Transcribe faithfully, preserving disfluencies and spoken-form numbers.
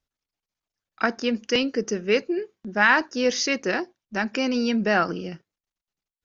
At jim tinke te witten wa't hjir sitte, dan kinne jim belje.